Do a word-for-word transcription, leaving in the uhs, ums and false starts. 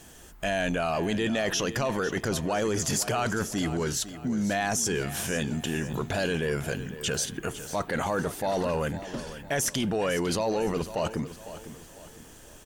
And uh, we didn't actually cover it because Wiley's discography was massive and repetitive and just fucking hard to follow, and Esky Boy was all over the fucking